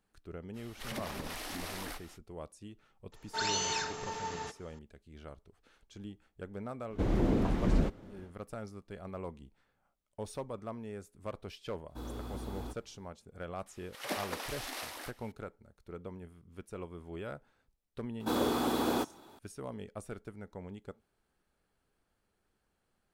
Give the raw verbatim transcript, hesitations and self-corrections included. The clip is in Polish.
które mnie już nie mamy, możemy w tej sytuacji, odpisujemy sobie, proszę nie wysyłaj mi takich żartów. Czyli jakby nadal, właśnie wracając do tej analogii, osoba dla mnie jest wartościowa, z taką osobą chcę trzymać relacje, ale treści, te konkretne, które do mnie wycelowywuje, to mnie nie wysyłam jej asertywny komunikat,